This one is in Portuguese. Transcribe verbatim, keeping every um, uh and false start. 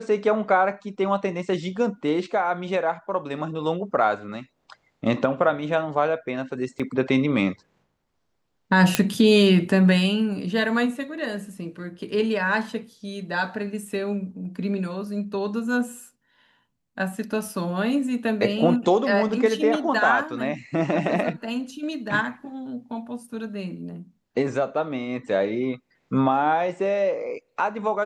sei que é um cara que tem uma tendência gigantesca a me gerar problemas no longo prazo, né? Então, para mim, já não vale a pena fazer esse tipo de atendimento. Acho que também gera uma insegurança, assim, porque ele acha que dá para ele ser um, um criminoso em todas as, as situações e É com também todo é, mundo que ele tenha intimidar, contato, né? né? Às vezes até intimidar com, com a postura dele, né? Exatamente. Aí, mas é advogado